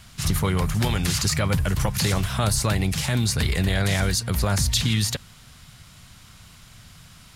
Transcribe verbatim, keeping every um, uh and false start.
A fifty-four-year-old woman was discovered at a property on Hurst Lane in Kemsley in the early hours of last Tuesday.